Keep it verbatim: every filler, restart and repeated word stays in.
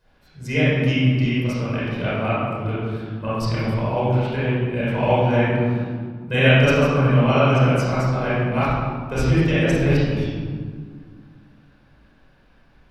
Sehr entgegen dem, was man eigentlich erwarten würde. Man muss sich einfach vor Augen stellen, äh, vor Augen halten, naja, das, was man normalerweise als Zwangsverhalten macht, das hilft ja erst recht nicht.